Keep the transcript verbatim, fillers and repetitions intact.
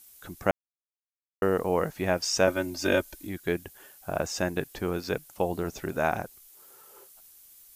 compressor, or if you have seven zip, you could uh, send it to a zip folder through that.